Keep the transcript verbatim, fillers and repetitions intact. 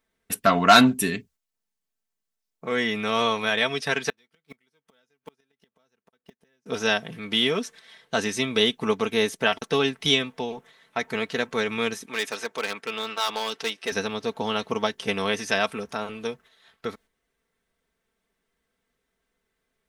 Restaurante. Uy, no, me daría mucha risa. Yo creo que incluso puede ser posible que pueda hacer paquetes, o sea, envíos así sin vehículo, porque esperar todo el tiempo a que uno quiera poder mover- movilizarse, por ejemplo, en una moto y que esa moto coja una curva que no es y se vaya flotando.